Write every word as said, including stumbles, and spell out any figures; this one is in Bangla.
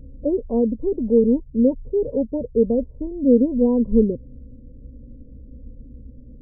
এই অদ্ভুত গরু লক্ষ্মীর ওপর এবার সুন্দরী রাগ হলো।